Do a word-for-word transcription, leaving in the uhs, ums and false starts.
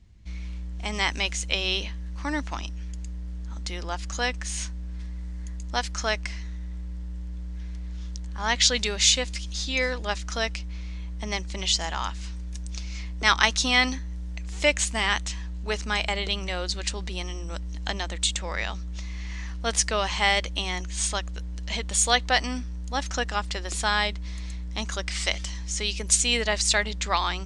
and that makes a corner point. I'll do left clicks, left click. I'll actually do a shift here, left click, and then finish that off. Now I can fix that with my editing nodes, which will be in an, another tutorial. Let's go ahead and select the, hit the select button, left click off to the side, and click fit. So you can see that I've started drawing